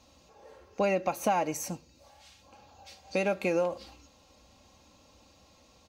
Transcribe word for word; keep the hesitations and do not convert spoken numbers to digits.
Puede pasar eso. Pero quedó